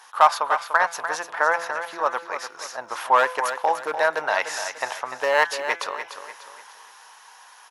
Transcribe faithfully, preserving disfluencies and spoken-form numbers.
Cross over to France and visit Paris and a few other places, and before it gets cold, go down to Nice, and from there to Italy.